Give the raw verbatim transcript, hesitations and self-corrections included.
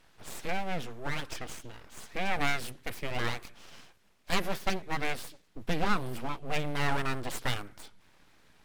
Here is righteousness. Here is, if you like, everything that is beyond what we know and understand.